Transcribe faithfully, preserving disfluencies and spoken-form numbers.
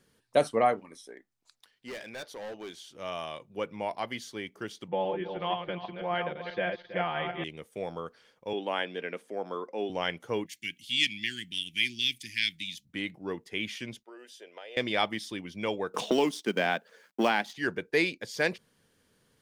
That's what I want to see. Yeah, and that's always uh, what Mar- obviously Cristobal is an offensive line of a set guy, being a former O-lineman and a former O-line coach. But he and Mirabal, they love to have these big rotations, Bruce. And Miami obviously was nowhere close to that last year, but they essentially